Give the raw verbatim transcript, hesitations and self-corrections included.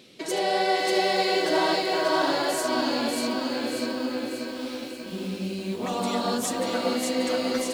He was